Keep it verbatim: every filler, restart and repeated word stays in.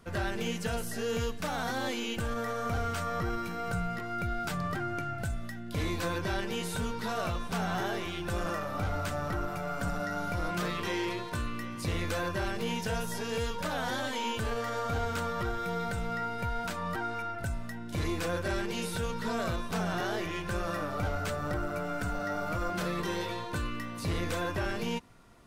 दानी जस पाइन के गर्दा नि सुख पाइन मैले जे गर्दा नि जस पाइन के गर्दा नि सुख पाइन मैले जे गर्दा नि